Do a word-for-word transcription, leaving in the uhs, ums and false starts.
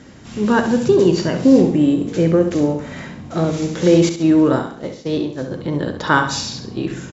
but the thing is like who will be able to uh replace you lah let's say in the in the task if